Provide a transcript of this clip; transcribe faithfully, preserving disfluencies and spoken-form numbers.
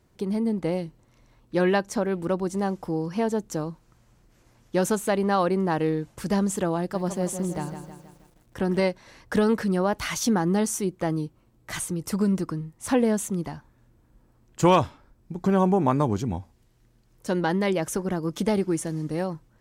긴 했는데 연락처를 물어보진 않고 헤어졌죠. 여섯 살이나 어린 나를 부담스러워할까 봐서였습니다. 그런데 그런 그녀와 다시 만날 수 있다니 가슴이 두근두근 설레었습니다. 좋아, 뭐 그냥 한번 만나보지 뭐. 전 만날 약속을 하고 기다리고 있었는데요.